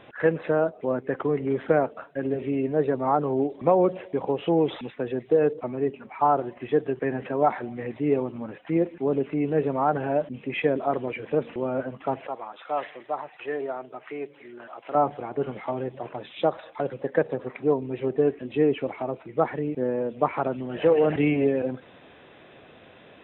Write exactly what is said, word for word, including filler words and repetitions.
خمسة، وتكوين الوفاق الذي نجم عنه موت بخصوص مستجدات عملية الإبحار التي جدت بين سواحل المهدية والمنستير، والتي نجم عنها انتشال أربع جثث وإنقاذ سبع أشخاص. والبحث جاري عن بقية الأطراف عددهم حوالي تسعة عشر شخص، حيث تكثفت اليوم مجهودات الجيش والحرس البحري بحرا وجوا